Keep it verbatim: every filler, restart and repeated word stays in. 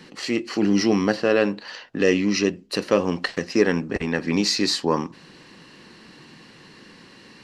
في في الهجوم مثلا لا يوجد تفاهم كثيرا بين فينيسيوس